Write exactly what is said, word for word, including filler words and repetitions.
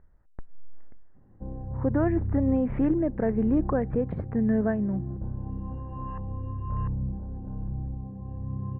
Художественные фильмы про Великую Отечественную войну.